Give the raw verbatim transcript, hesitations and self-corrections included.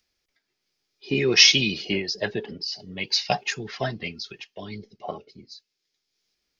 He or she hears evidence and makes factual findings which bind the parties.